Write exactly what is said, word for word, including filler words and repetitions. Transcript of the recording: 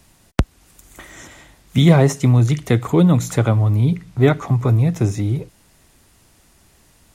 Wie heißt die Musik der Krönungszeremonie? Wer komponierte sie?